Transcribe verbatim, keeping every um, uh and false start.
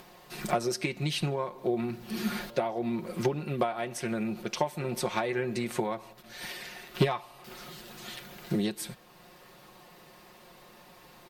Also es geht nicht nur um darum, Wunden bei einzelnen Betroffenen zu heilen, die vor, ja, jetzt